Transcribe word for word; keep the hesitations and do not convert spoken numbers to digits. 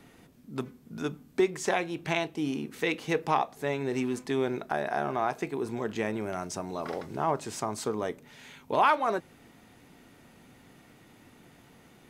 The, the big saggy panty fake hip hop thing that he was doing, I, I don't know, I think it was more genuine on some level. Now it just sounds sort of like, well, I want to